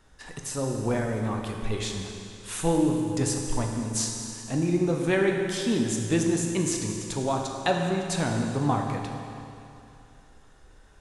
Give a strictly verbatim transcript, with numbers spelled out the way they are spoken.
It's a wearing occupation, full of disappointments, and needing the very keenest business instinct to watch every turn of the market.